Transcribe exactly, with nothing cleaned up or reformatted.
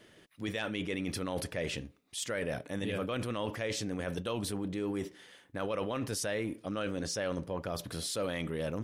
without me getting into an altercation, straight out. And then yeah. if I got into an altercation, then we have the dogs that we deal with. Now, what I wanted to say, I'm not even going to say on the podcast because I'm so angry at them.